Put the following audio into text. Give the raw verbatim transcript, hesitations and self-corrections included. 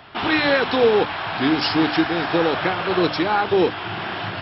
Prieto, que chute bem colocado do Thiago.